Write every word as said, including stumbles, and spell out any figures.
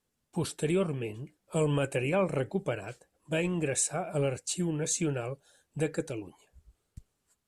Posteriorment, el material recuperat va ingressar a l'Arxiu Nacional de Catalunya.